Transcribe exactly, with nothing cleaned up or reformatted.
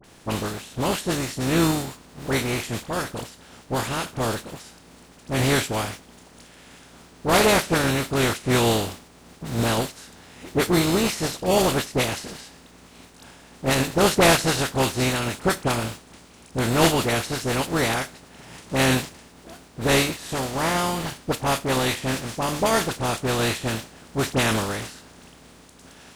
numbers, most of these new radiation particles were hot particles. And here's why. Right after a nuclear fuel melts, it releases all of its gases. And those gases are called xenon and krypton. They're noble gases, they don't react. And they surround the population and bombard the population with gamma rays.